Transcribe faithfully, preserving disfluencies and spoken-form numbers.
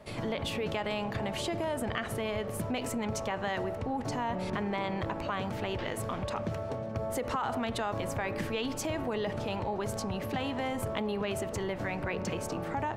Literally getting kind of sugars and acids, mixing them together with water, and then applying flavours on top. So part of my job is very creative. We're looking always to new flavours and new ways of delivering great tasting products.